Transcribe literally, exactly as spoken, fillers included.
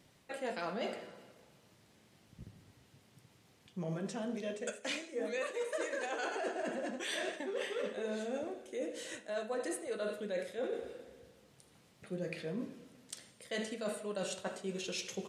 Keramik. Momentan wieder Textilien. Okay. Äh, Walt Disney oder Brüder Grimm? Brüder Grimm. Kreativer Flow oder strategische Struktur?